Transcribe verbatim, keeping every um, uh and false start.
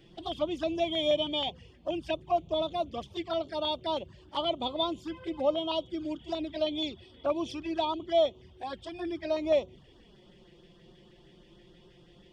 तो सभी संजय के घेरे में उन सबको तोड़कर ध्वस्तीकरण कराकर अगर भगवान शिव की भोलेनाथ की मूर्तियां निकलेंगी, प्रभु श्री राम के चिन्ह निकलेंगे,